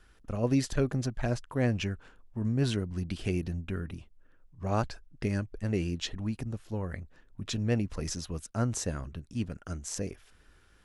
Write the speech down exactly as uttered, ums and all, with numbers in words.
but all these tokens of past grandeur were miserably decayed and dirty. Rot, damp, and age had weakened the flooring, which in many places was unsound and even unsafe.